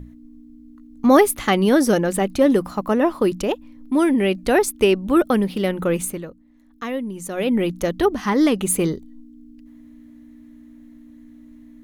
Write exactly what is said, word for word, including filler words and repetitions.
মই স্থানীয় জনজাতীয় লোকসকলৰ সৈতে মোৰ নৃত্যৰ ষ্টেপবোৰ অনুশীলন কৰিছিলোঁ আৰু নিজৰে নৃত্যটো ভাল লাগিছিল।